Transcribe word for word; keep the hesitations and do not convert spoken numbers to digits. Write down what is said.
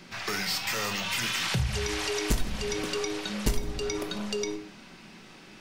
Bass can kick it.